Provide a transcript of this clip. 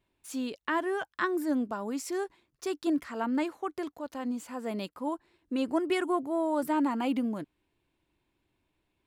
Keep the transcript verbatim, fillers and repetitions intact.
सि आरो आंजों बावैसो चेक इन खालामनाय हटेल खथानि साजायनायखौ मेगन बेरगग' जाना नायदोंमोन।